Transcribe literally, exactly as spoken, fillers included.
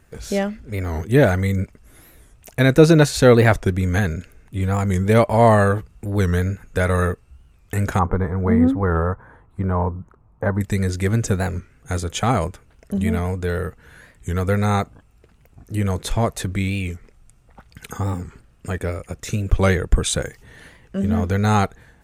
It's, yeah. You know, yeah, I mean, and it doesn't necessarily have to be men. You know, I mean, there are women that are incompetent in ways mm-hmm. where, you know, everything is given to them as a child. Mm-hmm. You know, they're, you know, they're not, you know, taught to be um, like a, a team player per se. Mm-hmm. You know, they're not